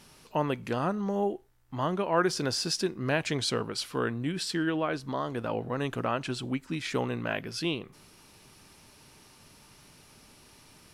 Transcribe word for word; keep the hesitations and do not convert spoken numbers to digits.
on the Ganmo Manga Artist and Assistant Matching Service for a new serialized manga that will run in Kodansha's weekly shonen magazine.